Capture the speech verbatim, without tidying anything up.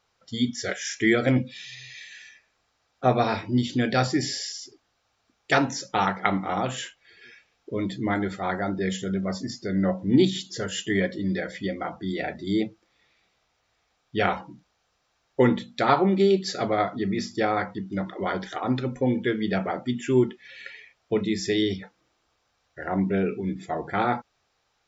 die zerstören. Aber nicht nur das ist ganz arg am Arsch. Und meine Frage an der Stelle, was ist denn noch nicht zerstört in der Firma B R D? Ja, und darum geht's, aber ihr wisst ja, es gibt noch weitere andere Punkte, wieder bei BitChute, Odyssey, Rumble und V K.